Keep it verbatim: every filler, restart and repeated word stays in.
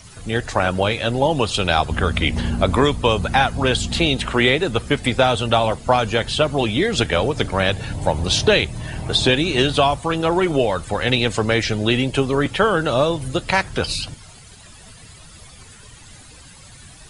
near Tramway and Lomas in Albuquerque. A group of at-risk teens created the fifty thousand dollar project several years ago with a grant from the state. The city is offering a reward for any information leading to the return of the cactus.